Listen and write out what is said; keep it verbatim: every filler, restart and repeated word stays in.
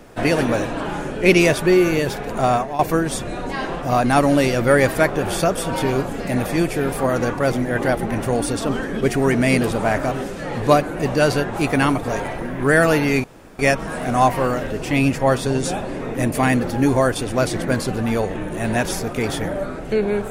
Dealing with it. A D S B is, uh, offers uh, not only a very effective substitute in the future for the present air traffic control system, which will remain as a backup, but it does it economically. Rarely do you get an offer to change horses and find that the new horse is less expensive than the old, and that's the case here. Mm-hmm.